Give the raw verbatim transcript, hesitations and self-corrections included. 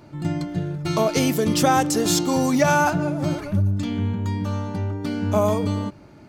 or even tried to school ya. Oh,